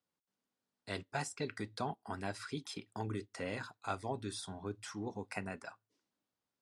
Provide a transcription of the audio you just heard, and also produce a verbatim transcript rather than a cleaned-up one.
Elle passe quelque temps en Afrique et Angleterre avant de son retour au Canada.